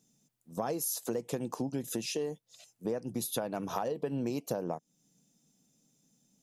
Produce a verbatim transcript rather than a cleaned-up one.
Weißflecken-Kugelfische werden bis zu einem halben Meter lang.